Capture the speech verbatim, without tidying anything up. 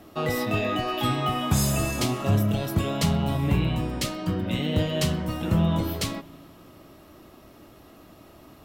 Svědky oka strastrami.